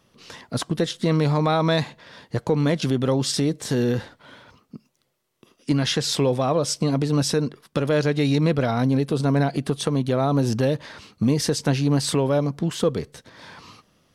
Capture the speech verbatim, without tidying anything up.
A skutečně my ho máme jako meč vybrousit, i naše slova, vlastně, aby jsme se v prvé řadě jimi bránili, to znamená i to, co my děláme zde, my se snažíme slovem působit.